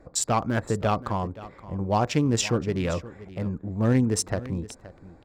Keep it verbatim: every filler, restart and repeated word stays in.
stop method dot com and watching this short video and learning this technique,